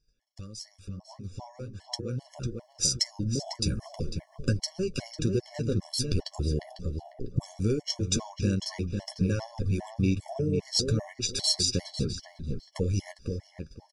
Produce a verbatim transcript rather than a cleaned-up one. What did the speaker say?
Pass from the forward to another person in more terrible and take it to the nethermost pit of all. Virtue to turn that now he need all his courage to step him, for he had